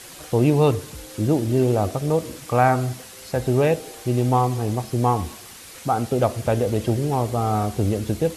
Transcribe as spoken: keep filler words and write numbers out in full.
tối ưu hơn, ví dụ như là các nốt clamp, saturate, minimum hay maximum. Bạn tự đọc tài liệu về chúng và thử nghiệm trực tiếp